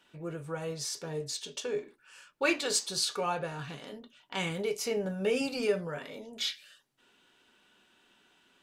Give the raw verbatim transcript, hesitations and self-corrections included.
would have raised spades to two. We just describe our hand and it's in the medium range